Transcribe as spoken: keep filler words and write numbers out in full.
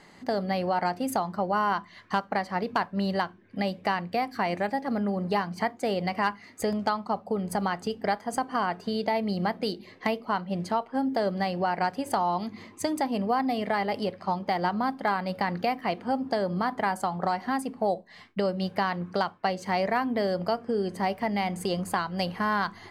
เติมในวาระที่สองค่ะว่าพรรคประชาธิปัตย์มีหลักในการแก้ไขรัฐธรรมนูญอย่างชัดเจนนะคะซึ่งต้องขอบคุณสมาชิกรัฐสภาที่ได้มีมติให้ความเห็นชอบเพิ่มเติมในวาระที่สองซึ่งจะเห็นว่าในรายละเอียดของแต่ละมาตราในการแก้ไขเพิ่มเติมมาตราสองร้อยห้าสิบหกโดยมีการกลับไปใช้ร่างเดิมก็คือใช้คะแนนเสียงสามในห้า